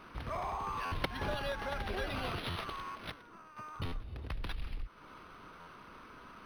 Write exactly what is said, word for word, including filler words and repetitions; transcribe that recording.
Recon aircraft awaiting orders.